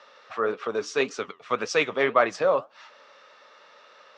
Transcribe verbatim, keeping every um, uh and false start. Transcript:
for for the sakes of for the sake of everybody's health.